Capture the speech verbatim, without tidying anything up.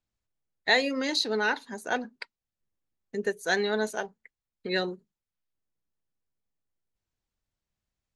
ايوه ماشي، ما انا عارفه هسألك. انت تسألني وانا أسألك. يلا.